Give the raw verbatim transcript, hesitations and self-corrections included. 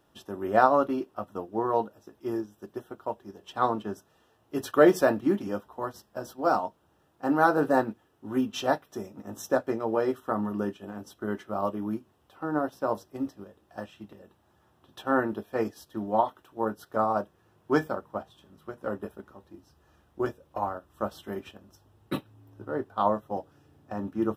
the reality of the world as it is, the difficulty, the challenges, its grace and beauty, of course, as well. And rather than rejecting and stepping away from religion and spirituality, we turn ourselves into it, as she did, to turn, to face, to walk towards God with our questions, with our difficulties, with our frustrations. It's a very powerful and beautiful